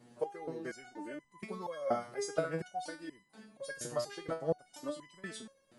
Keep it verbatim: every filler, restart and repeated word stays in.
qual que é o desejo do governo, porque quando a, a estratégia a gente consegue, consegue essa informação chegar na ponta, nosso objetivo é isso.